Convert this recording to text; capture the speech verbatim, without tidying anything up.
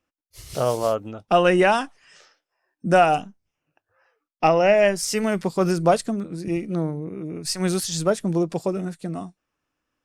Та ладно. Але я, да. Але всі мої походи з батьком, ну, всі мої зустрічі з батьком були походами в кіно.